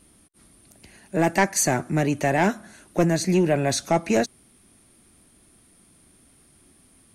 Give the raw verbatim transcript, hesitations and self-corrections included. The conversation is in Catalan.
La taxa meritarà quan es lliuren les còpies